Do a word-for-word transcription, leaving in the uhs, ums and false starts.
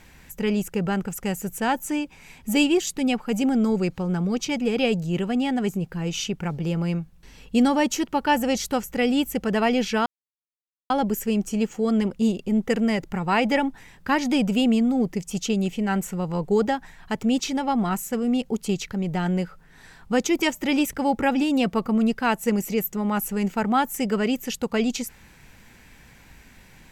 Австралийской банковской ассоциации, заявив, что необходимы новые полномочия для реагирования на возникающие проблемы. И новый отчет показывает, что австралийцы подавали жалобы своим телефонным и интернет-провайдерам каждые две минуты в течение финансового года, отмеченного массовыми утечками данных. В отчете Австралийского управления по коммуникациям и средствам массовой информации говорится, что количество